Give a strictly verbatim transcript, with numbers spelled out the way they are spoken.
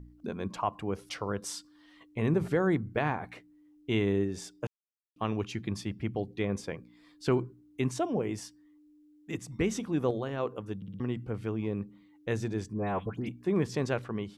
and then topped with turrets. And in the very back is a on which you can see people dancing. So in some ways, it's basically the layout of the Germany pavilion as it is now. But the thing that stands out for me